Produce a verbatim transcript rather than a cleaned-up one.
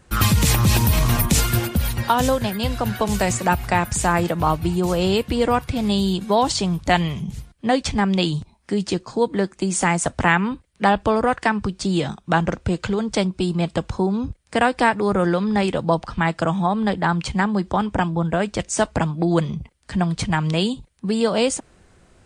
អស់លោកអ្នកនាងកំពុងតែស្ដាប់ការផ្សាយរបស់ V O A ពីរដ្ឋធានី Washington នៅឆ្នាំនេះគឺជាខួបលើកទីสี่สิบห้าដែលពលរដ្ឋកម្ពុជាបានរត់ភៀសខ្លួនចេញពីមាតុភូមិក្រោយការដួលរលំនៃរបបខ្មែរក្រហមនៅដើមឆ្នាំnineteen seventy-nineក្នុងឆ្នាំនេះ V O A